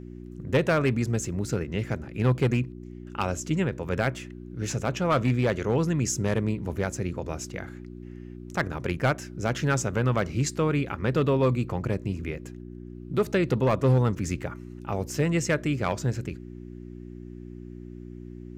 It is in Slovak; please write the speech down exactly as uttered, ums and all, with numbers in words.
Detaily by sme si museli nechať na inokedy, ale stihneme povedať, že sa začala vyvíjať rôznymi smermi vo viacerých oblastiach. Tak napríklad začína sa venovať histórii a metodológii konkrétnych vied. Dovtedy to bola dlho len fyzika, ale od sedemdesiatych a osemdesiatych